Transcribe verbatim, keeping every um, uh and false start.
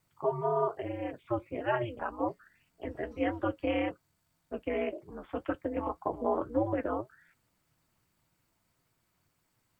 como eh, sociedad, digamos, entendiendo que lo que nosotros tenemos como número